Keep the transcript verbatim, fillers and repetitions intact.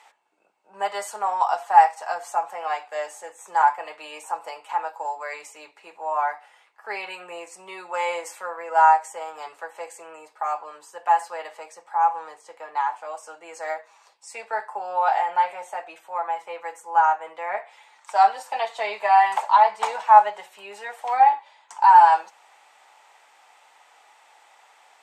medicinal effect of something like this. It's not going to be something chemical where you see people are creating these new ways for relaxing and for fixing these problems. The best way to fix a problem is to go natural. So these are super cool, and like I said before, my favorite's lavender. So I'm just going to show you guys. I do have a diffuser for it. Um,